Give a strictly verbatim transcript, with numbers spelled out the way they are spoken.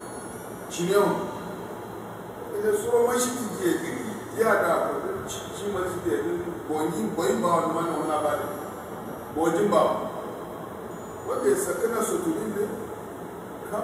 진영 이제 수로만 시키지 야다 지마지 때 뭐니 뭐이 마음만 오나 봐래 뭐지 봐 어디 sakana sotu